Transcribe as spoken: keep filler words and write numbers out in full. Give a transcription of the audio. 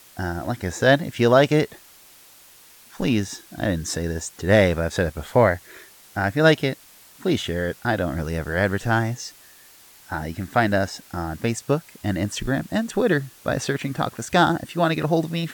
Uh, like I said, if you like it, please, I didn't say this today, but I've said it before. Uh, if you like it, please share it. I don't really ever advertise. Uh, you can find us on Facebook and Instagram and Twitter by searching Talk with Scott. If you want to get a hold of me